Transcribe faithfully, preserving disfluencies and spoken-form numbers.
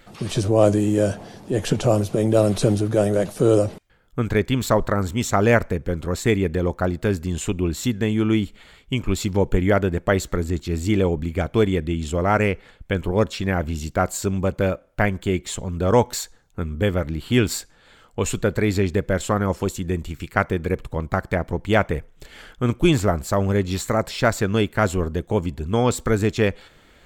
Which is why the, uh, the extra time is being done in terms of going back further. Între timp s-au transmis alerte pentru o serie de localități din sudul Sydneyului, inclusiv o perioadă de paisprezece zile obligatorie de izolare pentru oricine a vizitat sâmbătă Pancakes on the Rocks în Beverly Hills. o sută treizeci de persoane au fost identificate drept contacte apropiate. În Queensland s-au înregistrat șase noi cazuri de covid nouăsprezece,